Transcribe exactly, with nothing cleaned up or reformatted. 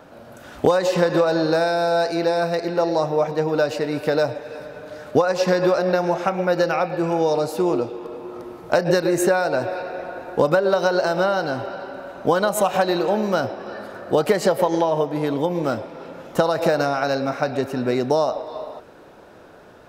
وأشهد أن لا إله إلا الله وحده لا شريك له وأشهد أن محمدًا عبده ورسوله أدى الرسالة وبلغ الأمانة ونصح للأمة وكشف الله به الغمة تركنا على المحجة البيضاء